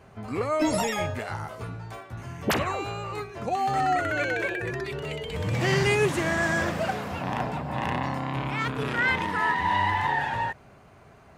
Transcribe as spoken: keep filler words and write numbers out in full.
Blow me down. Burn cold. Loser. Happy Hanukkah.